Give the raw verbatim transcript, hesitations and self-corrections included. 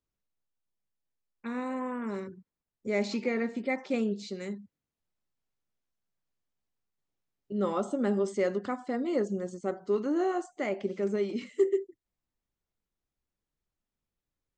Ah, e a xícara fica quente, né? Nossa, mas você é do café mesmo, né? Você sabe todas as técnicas aí.